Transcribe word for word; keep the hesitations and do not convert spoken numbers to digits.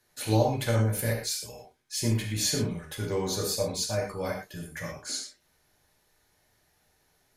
Long-term effects, though, seem to be similar to those of some psychoactive drugs.